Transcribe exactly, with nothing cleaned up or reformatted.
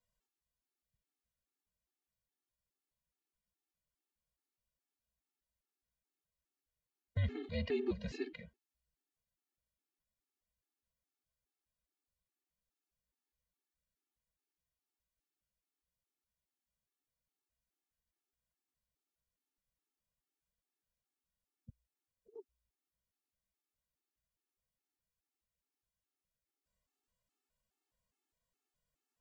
এটাই বলতেছি আর কি।